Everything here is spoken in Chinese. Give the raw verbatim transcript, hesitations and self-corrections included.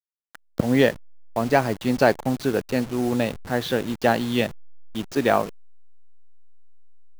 同月，皇家海军在空置的建筑物内开设一家医院，以治疗